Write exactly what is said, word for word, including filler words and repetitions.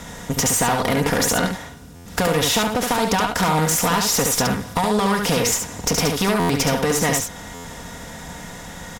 to sell in person. Go to shopify.com slash system, all lowercase, to take your retail business